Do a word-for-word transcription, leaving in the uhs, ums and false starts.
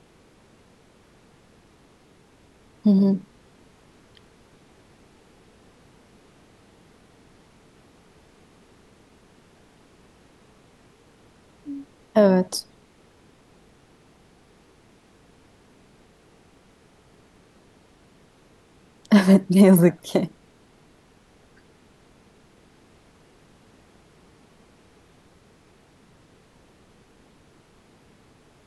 Hı hı. Evet. Evet, ne yazık ki.